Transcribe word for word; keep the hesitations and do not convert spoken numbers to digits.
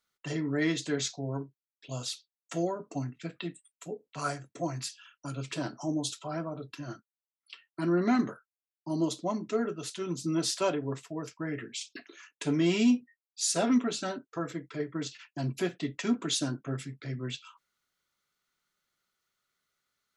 they raised their score plus four point five five points out of ten, almost five out of ten. And remember, almost one third of the students in this study were fourth graders. To me, seven percent perfect papers and fifty-two percent perfect papers